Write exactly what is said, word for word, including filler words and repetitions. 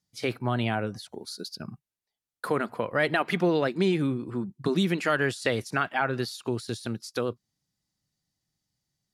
take money out of the school system, quote unquote, right? Now, people like me who who believe in charters say it's not out of the school system. It's still